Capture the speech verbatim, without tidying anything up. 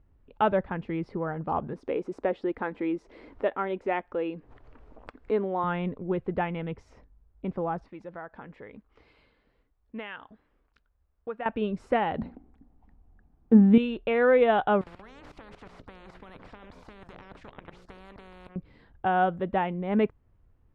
other countries who are involved in space, especially countries that aren't exactly in line with the dynamics and philosophies of our country. Now, with that being said, the area of research of space when it comes to the actual understanding of the dynamics